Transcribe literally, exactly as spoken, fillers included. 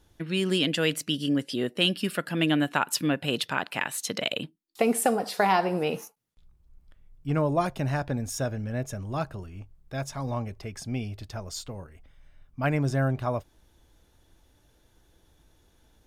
I really enjoyed speaking with you. Thank you for coming on the Thoughts from a Page podcast today. Thanks so much for having me. You know, a lot can happen in seven minutes, and luckily, that's how long it takes me to tell a story. My name is Aaron Calif-